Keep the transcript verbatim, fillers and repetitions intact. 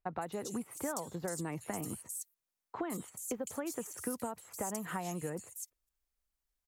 a budget, we still deserve nice things. Quince is a place to scoop up stunning high-end goods